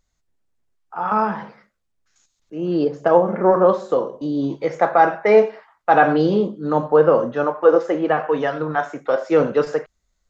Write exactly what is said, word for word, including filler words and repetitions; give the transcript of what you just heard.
Ay, sí, está horroroso. Y esta parte, para mí, no puedo. Yo no puedo seguir apoyando una situación. Yo sé